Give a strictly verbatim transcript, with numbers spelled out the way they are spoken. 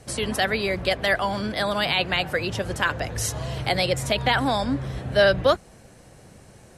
Students every year get their own Illinois Ag Mag for each of the topics, and they get to take that home. The book